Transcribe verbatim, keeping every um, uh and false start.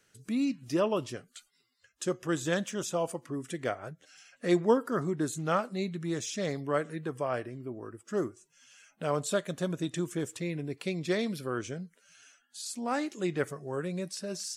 Be diligent to present yourself approved to God, a worker who does not need to be ashamed, rightly dividing the word of truth. Now in Second Timothy two fifteen, in the King James Version, slightly different wording, it says